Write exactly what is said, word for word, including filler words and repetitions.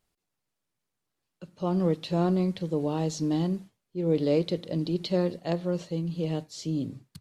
Upon returning to the wise men, he related in detail everything he had seen.